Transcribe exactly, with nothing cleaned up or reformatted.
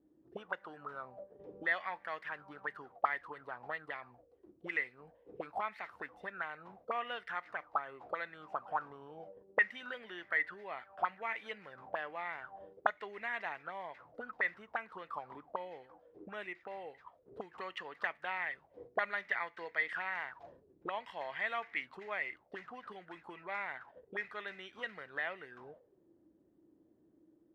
ที่ประตูเมืองแล้วเอาเกาทันยิงไปถูกปลายทวนอย่างแม่นยำยี่เหลงเห็นความศักดิ์สิทธิ์เช่นนั้นก็เลิกทัพกลับไปกรณีสำคัญนี้เป็นที่เรื่องลือไปทั่วคำว่าเอี้ยนเหมินแปลว่าประตูหน้าด่านนอกซึ่งเป็นที่ตั้งทวนของลิปโป้เมื่อลิปโป้ถูกโจโฉจับได้กำลังจะเอาตัวไปฆ่าร้องขอให้เล่าปี่ช่วยจึงพูดทวงบุญคุณว่าลืมกรณีเอี้ยนเหมินแล้วหรือ